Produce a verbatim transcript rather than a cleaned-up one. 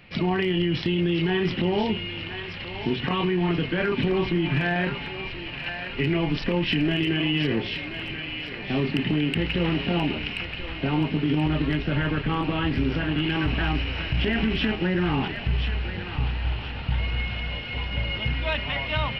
This morning, and you've seen the men's pool. It was probably one of the better pools we've had in Nova Scotia in many, many years. That was between Pictou and Falmouth. Falmouth will be going up against the Harbour Combines in the seventeen hundred pound championship later on. Good, Pictou.